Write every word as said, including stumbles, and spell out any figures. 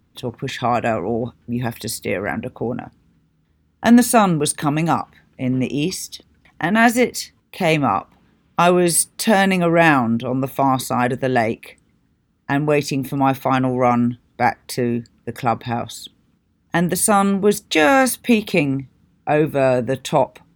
or push harder, or you have to steer around a corner. And the sun was coming up in the east, and as it came up, I was turning around on the far side of the lake and waiting for my final run back to the clubhouse. And the sun was just peeking over the top